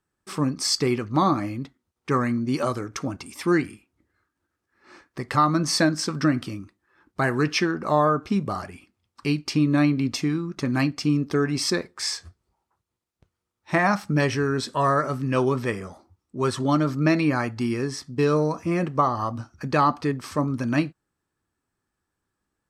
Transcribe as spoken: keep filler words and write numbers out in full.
different state of mind during the other twenty-three. The Common Sense of Drinking by Richard R. Peabody, eighteen ninety-two to nineteen thirty-six. Half measures are of no avail was one of many ideas Bill and Bob adopted from the nineteen